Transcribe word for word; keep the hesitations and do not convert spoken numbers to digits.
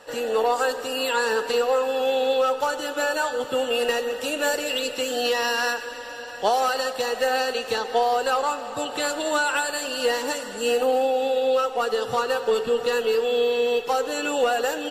امرأتي عاقرا وقد بلغت من الكبر عتيا قال كذلك قال ربك هو علي هين وقد خلقتك من قبل ولم